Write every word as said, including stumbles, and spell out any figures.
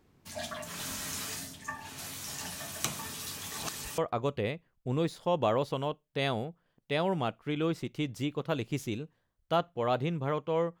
আগতে ঊনৈছশ বাৰ চনত তেওঁ তেওঁৰ মাতৃলৈ চিঠিত যি কথা লিখিছিল তাত পৰাধীন ভাৰতৰ